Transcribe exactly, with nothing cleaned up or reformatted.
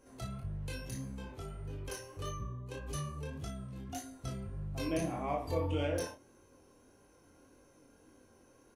हमने half cup जो है